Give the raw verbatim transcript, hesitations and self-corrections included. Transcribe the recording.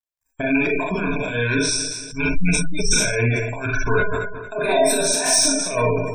And the other one is, the mistakes A are correct. Okay, so that's the code.